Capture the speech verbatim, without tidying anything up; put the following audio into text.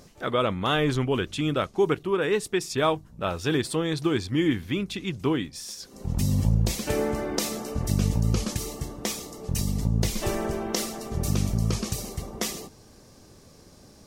Agora mais um boletim da cobertura especial das eleições dois mil e vinte e dois.